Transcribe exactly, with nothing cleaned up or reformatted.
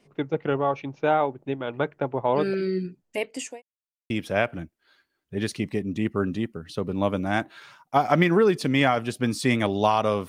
كنت بتذاكر أربعة وعشرين ساعة وبتنامي على المكتب وحوارات دي. إمم، تعبت شوية. keeps happening. They just keep getting deeper and deeper. So been loving that. I, I mean, really, to me, I've just been seeing a lot of